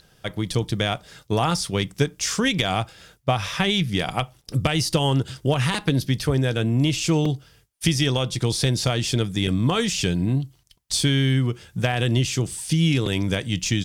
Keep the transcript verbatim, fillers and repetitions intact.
like we talked about last week, that trigger behavior based on what happens between that initial physiological sensation of the emotion to that initial feeling that you choose